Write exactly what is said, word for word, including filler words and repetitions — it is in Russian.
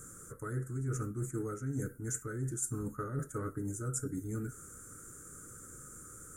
Проект выдержан в духе уважения к межправительственному характеру Организации Объединенных Наций.